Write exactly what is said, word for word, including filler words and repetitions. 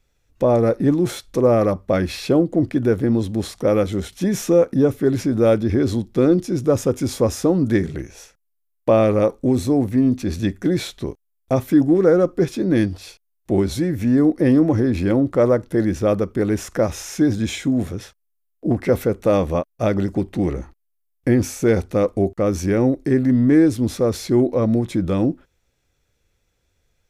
para ilustrar a paixão com que devemos buscar a justiça e a felicidade resultantes da satisfação deles. Para os ouvintes de Cristo, a figura era pertinente, pois viviam em uma região caracterizada pela escassez de chuvas, o que afetava a agricultura. Em certa ocasião, ele mesmo saciou a multidão